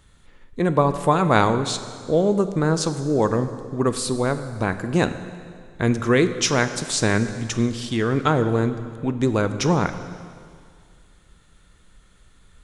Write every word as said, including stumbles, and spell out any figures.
In about five hours, all that mass of water would have swept back again, and great tracts of sand between here and Ireland would be left dry.